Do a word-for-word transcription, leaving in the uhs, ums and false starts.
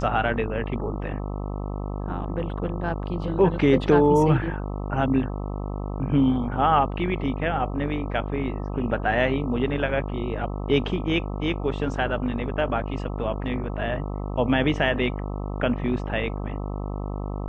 Sahara desert ही बोलते हैं। हाँ बिल्कुल, आपकी जनरल ओके अप्रोच तो काफी सही है। हम हम्म हाँ, आपकी भी ठीक है, आपने भी काफी कुछ बताया ही। मुझे नहीं लगा कि आप एक ही एक एक क्वेश्चन शायद आपने नहीं बताया, बाकी सब तो आपने भी बताया है, और मैं भी शायद एक कंफ्यूज था एक में।